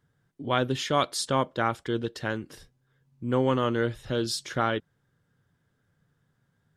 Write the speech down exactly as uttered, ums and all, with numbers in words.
Why the shot stopped after the tenth, no one on Earth has tried.